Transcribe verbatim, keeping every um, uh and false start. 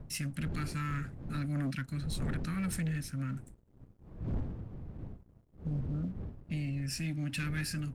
Siempre pasa alguna otra cosa, sobre todo los fines de semana. Ujú. Y sí, muchas veces nos